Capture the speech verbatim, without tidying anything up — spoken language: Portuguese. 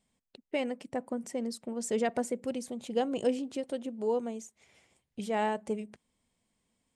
Que pena que tá acontecendo isso com você. Eu já passei por isso antigamente. Hoje em dia eu tô de boa, mas já teve